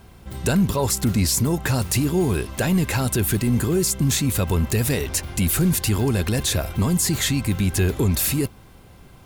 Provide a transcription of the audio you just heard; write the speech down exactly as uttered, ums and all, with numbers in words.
Dann brauchst du die Snowcard Tirol, deine Karte für den größten Skiverbund der Welt. Die fünf Tiroler Gletscher, neunzig Skigebiete und vier